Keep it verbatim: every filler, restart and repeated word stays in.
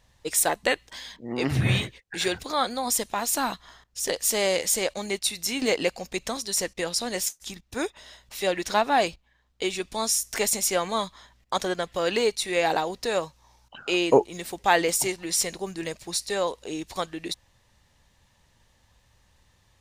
avec sa tête, et puis je le prends. Non, c'est pas ça. C'est, c'est, c'est, on étudie les, les compétences de cette personne. Est-ce qu'il peut faire le travail? Et je pense très sincèrement, en t'entendant parler, tu es à la hauteur. Et Oh, il ne faut pas laisser le syndrome de l'imposteur et prendre le dessus.